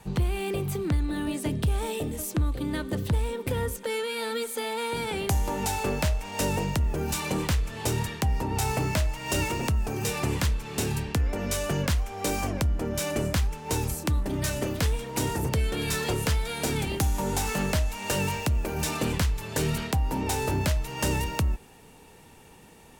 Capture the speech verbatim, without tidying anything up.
Playing into memories again, smoking up the flame, cause baby I'm insane. Smoking up the flame, cause baby I'm insane.